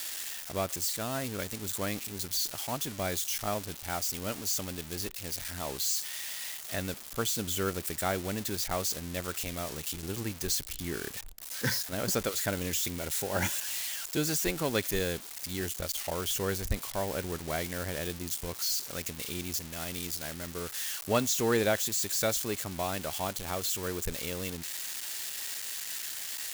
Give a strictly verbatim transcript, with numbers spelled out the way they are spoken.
about this guy who I think was going, he was haunted by his childhood past, and he went with someone to visit his house, and the person observed, like, the guy went into his house and never came out, like, he literally disappeared. And I always thought that was kind of an interesting metaphor. There was this thing called, like, the, the year's best horror stories. I think Carl Edward Wagner had edited these books, like, in the eighties and nineties, and I remember one story that actually successfully combined a haunted house story with an alien. And